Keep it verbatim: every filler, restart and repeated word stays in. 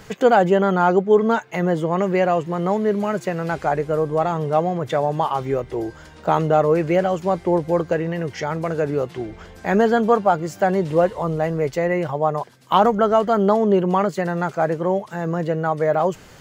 મહારાષ્ટ્ર રાજ્યના નાગપુરના એમેઝોન વેરહાઉસમાં નવનિર્માણ સેનાના કાર્યકરો દ્વારા હંગામો મચાવવામાં આવ્યો હતો। કામદારોએ વેરહાઉસમાં તોડફોડ કરીને નુકસાન પણ કર્યું હતું। એમેઝોન પર પાકિસ્તાની ધ્વજ ઓનલાઈન વેચાઈ રહી હોવાનો આરોપ લગાવતા નવનિર્માણ સેનાના કાર્યકરો એમેઝોનના વેરહાઉસ